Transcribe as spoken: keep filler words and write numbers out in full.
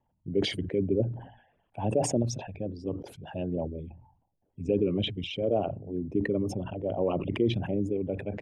البرش في الجد ده. فهتحصل نفس الحكايه بالظبط في الحياه اليوميه. ازاي تبقى ماشي في الشارع ويديك كده مثلا حاجه او ابلكيشن هينزل يقول لك